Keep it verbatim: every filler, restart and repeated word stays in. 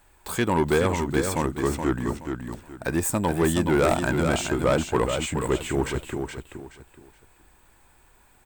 Entré dans l'auberge où descend le coche de Lyon, à dessein d'envoyer de là un homme à cheval pour leur chercher une voiture au château.